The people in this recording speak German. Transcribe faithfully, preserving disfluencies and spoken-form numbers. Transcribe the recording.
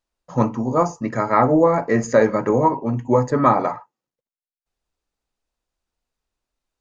Honduras, Nicaragua, El Salvador und Guatemala.